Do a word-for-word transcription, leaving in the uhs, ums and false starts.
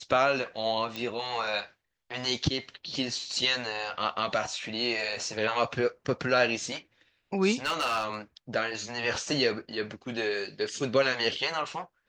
tu parles ont environ euh, une équipe qu'ils soutiennent euh, en, en particulier. Euh, c'est vraiment po- populaire ici. Oui. Sinon, dans, dans les universités, il y a, il y a beaucoup de, de football américain, dans le fond.